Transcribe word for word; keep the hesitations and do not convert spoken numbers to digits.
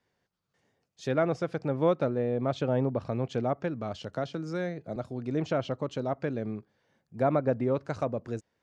שאלה נוספת נבות על מה שראינו בחנות של אפל, בהשקה של זה. אנחנו רגילים שההשקות של אפל הן גם אגדיות ככה בפרזנטציה,